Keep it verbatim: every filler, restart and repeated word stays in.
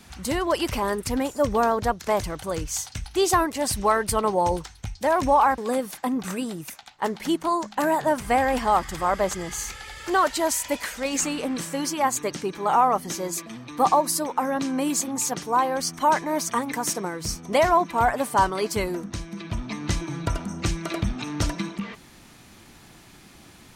Do what you can to make the world a better place. These aren't just words on a wall. They're what our live and breathe. And people are at the very heart of our business. Not just the crazy, enthusiastic people at our offices, but also our amazing suppliers, partners and customers. They're all part of the family too.